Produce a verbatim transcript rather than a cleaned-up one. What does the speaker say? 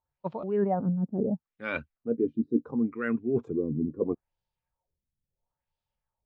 of William and Natalia. Yeah, maybe I should say common groundwater rather than common